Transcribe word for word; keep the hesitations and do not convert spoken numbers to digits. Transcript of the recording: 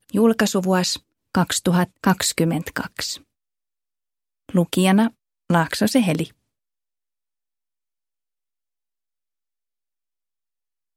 Julkaisuvuosi kaksituhattakaksikymmentäkaksi. Lukijana Laakso Heli.